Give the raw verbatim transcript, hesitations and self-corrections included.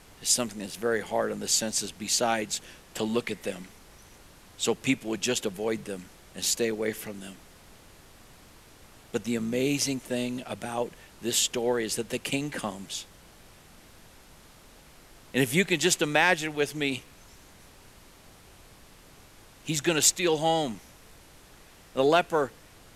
is something that's very hard on the senses besides to look at them. So people would just avoid them and stay away from them. But the amazing thing about this story is that the king comes. And if you can just imagine with me, he's going to steal home. The leper